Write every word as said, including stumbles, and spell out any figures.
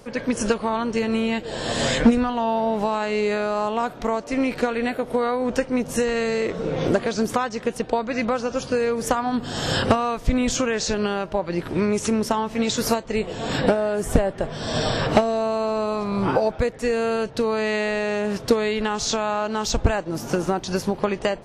Utakmica da Holandija nije nimalo ovaj, lak protivnik, ali nekako je utakmice, da kažem, slađe kad se pobedi, baš zato što je u samom uh, finišu rešen pobednik. Mislim, u samom finišu sva tri uh, seta. Uh, opet, uh, to je, to je i naša, naša prednost, znači da smo kvalitetni.